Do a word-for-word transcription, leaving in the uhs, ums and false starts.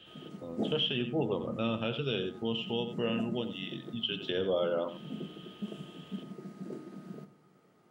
嗯，这是一部分吧，但还是得多说，不然如果你一直结巴，然后。